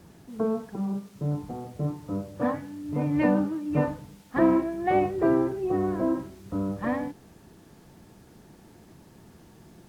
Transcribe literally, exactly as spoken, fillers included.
Hallelujah, hallelujah.